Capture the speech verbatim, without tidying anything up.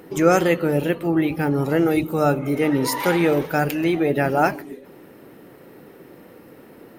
Joarreko errepublikan horren ohikoak diren istorio karliberalak